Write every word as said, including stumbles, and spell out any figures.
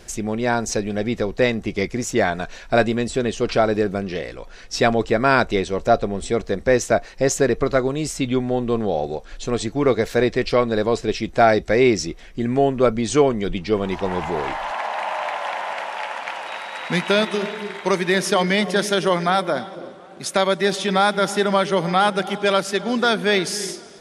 testimonianza di una vita autentica e cristiana alla dimensione sociale del Vangelo. Siamo chiamati, ha esortato Monsignor Tempesta, a essere protagonisti di un mondo nuovo. Sono sicuro che farete ciò nelle vostre città e paesi. Il mondo ha bisogno di giovani come voi. No entanto, providencialmente essa jornada estava destinada a ser uma jornada que pela segunda vez